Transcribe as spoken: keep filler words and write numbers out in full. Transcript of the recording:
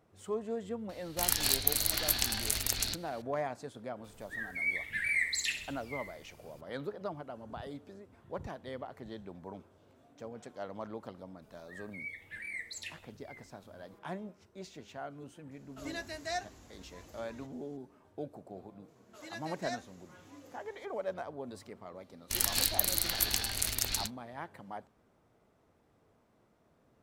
sojojinmu in za su zo ko kuma za su je suna waya sai su gaya musu cewa suna nan zuwa ana zuwa ba a yi shi kowa ba. Yanzu idan faɗa ma ba a yi wata ɗaya ba aka je Dumburum can wacce karamar local government ta Zurmi aka je aka sa su a daji an ishe shanu sun fi dubu dubu uku ko hudu amma mutanen sun gudu. Kaga da irin waɗannan abubuwan da suke faruwa kenan su ma mutanen suna da amma ya kamata